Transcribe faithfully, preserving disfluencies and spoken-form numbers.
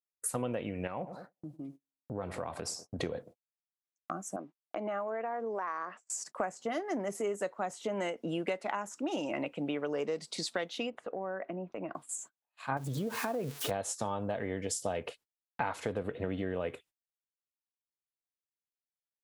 someone that you know, mm-hmm. run for office, do it. Awesome. And now we're at our last question. And this is a question that you get to ask me, and it can be related to spreadsheets or anything else. Have you had a guest on that you're just like, after the interview, you're like,